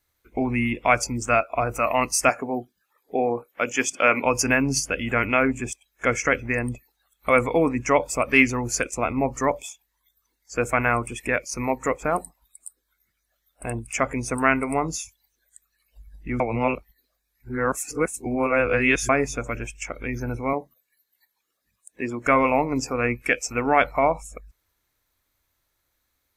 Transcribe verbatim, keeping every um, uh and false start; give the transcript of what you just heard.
all the items that either aren't stackable or are just um, odds and ends that you don't know, just go straight to the end. However, all the drops like these are all set to like mob drops. So if I now just get some mob drops out and chuck in some random ones, you will so if I just chuck these in as well, these will go along until they get to the right path.